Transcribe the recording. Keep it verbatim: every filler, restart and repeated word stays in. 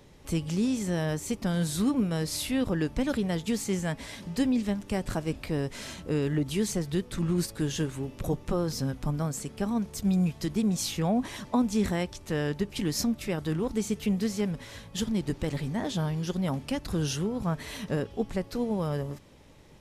Cette église, c'est un zoom sur le pèlerinage diocésain deux mille vingt-quatre avec euh, euh, le diocèse de Toulouse que je vous propose pendant ces quarante minutes d'émission en direct euh, depuis le sanctuaire de Lourdes. Et c'est une deuxième journée de pèlerinage, hein, une journée en quatre jours euh, au plateau euh,